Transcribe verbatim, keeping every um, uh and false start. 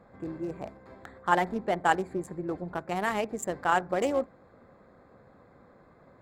के लिए है। हालांकि पैंतालीस फीसदी लोगों का कहना है कि सरकार बड़े और